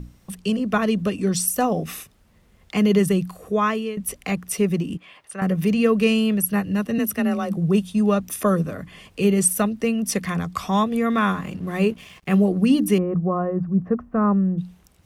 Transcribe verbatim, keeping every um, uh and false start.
anybody but yourself. And it is a quiet activity. It's not a video game. It's not nothing that's going to like wake you up further. It is something to kind of calm your mind, right? And what we did was we took some